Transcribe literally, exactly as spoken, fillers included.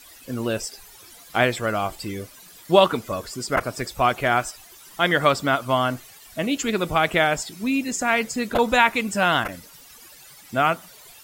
in the list I just read off to you. Welcome, folks, to the SmackDown six podcast. I'm your host, Matt Vaughn, and each week on the podcast, we decide to go back in time. Not